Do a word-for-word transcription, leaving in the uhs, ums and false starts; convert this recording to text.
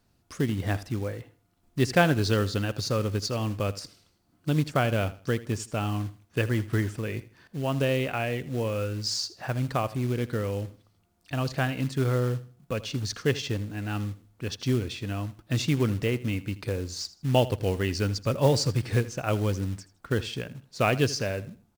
pretty hefty way. This kind of deserves an episode of its own, but let me try to break this down very briefly. One day I was having coffee with a girl and I was kind of into her, but she was Christian and I'm just Jewish, you know, and she wouldn't date me because multiple reasons, but also because I wasn't Christian. So I just said,